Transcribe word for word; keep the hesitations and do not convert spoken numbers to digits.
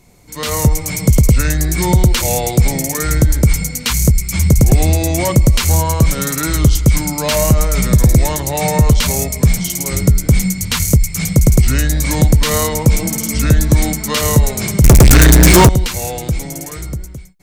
Bells jingle all the way. Oh, what fun it is to ride in a one-horse open sleigh. Jingle bells, jingle bells, jingle all the way.